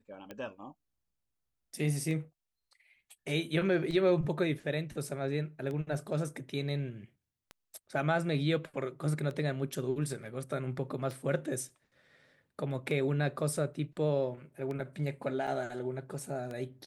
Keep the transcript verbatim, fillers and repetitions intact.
que van a meter, ¿no? Sí, sí, sí. Eh, yo me, yo me veo un poco diferente, o sea, más bien algunas cosas que tienen, o sea, más me guío por cosas que no tengan mucho dulce, me gustan un poco más fuertes, como que una cosa tipo alguna piña colada, alguna cosa de ahí